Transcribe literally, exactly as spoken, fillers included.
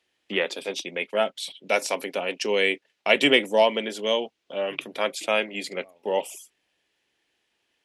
yeah, to essentially make wraps. That's something that I enjoy. I do make ramen as well um, from time to time using like broth.